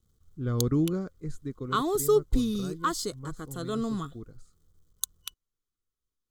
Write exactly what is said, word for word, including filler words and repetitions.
La oruga es de color crema con rayas más o menos oscuras.